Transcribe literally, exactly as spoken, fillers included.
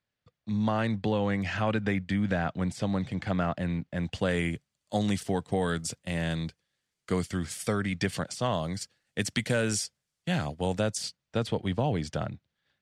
mind-blowing. How did they do that when someone can come out and, and play only four chords and go through thirty different songs? It's because, yeah, well, that's that's what we've always done.